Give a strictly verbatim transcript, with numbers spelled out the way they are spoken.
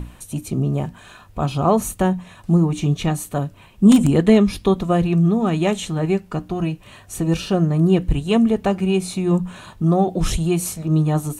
Простите меня, пожалуйста, мы очень часто не ведаем, что творим. Ну, а я человек, который совершенно не приемлет агрессию, но уж если меня